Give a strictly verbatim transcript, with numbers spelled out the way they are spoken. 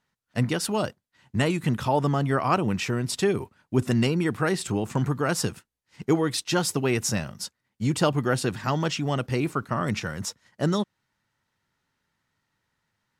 And guess what? Now you can call them on your auto insurance too with the Name Your Price tool from Progressive. It works just the way it sounds. You tell Progressive how much you want to pay for car insurance, and they'll